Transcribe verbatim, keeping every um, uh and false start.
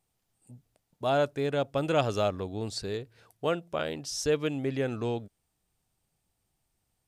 بارہ تیرہ پندرہ ہزار لوگوں سے ون پوائنٹ سیون ملین لوگ